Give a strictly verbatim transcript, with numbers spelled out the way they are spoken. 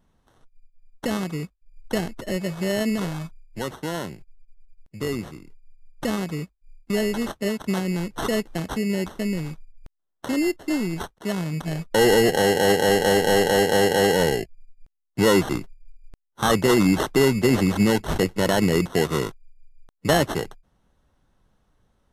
Daddy. That over here now. What's wrong? Daisy. Daddy. Lady spoke my night said that you made for me. Can you please blind her? Oh oh oh oh oh oh oh oh oh oh oh. Rosie. How dare you spill Daisy's milkshake that I made for her. That's it.